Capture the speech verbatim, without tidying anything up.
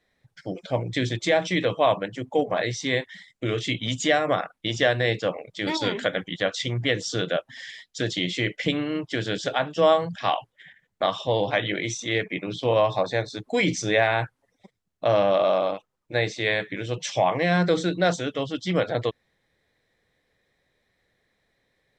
普通就是家具的话，我们就购买一些，比如去宜家嘛，宜家那种就是可嗯能比较轻便式的，自己去拼，就是是安装好，然后还有一些，比如说好像是柜子呀，呃，那些比如说床呀，都是那时都是基本上都